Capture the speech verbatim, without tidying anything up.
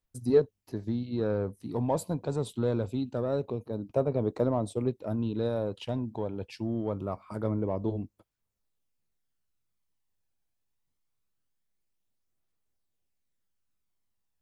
ديت في في هم اصلا كذا سلاله في. انت بقى كان كان بتاع ده كان بيتكلم عن سلاله اني لا تشانج ولا تشو ولا حاجه من اللي بعدهم.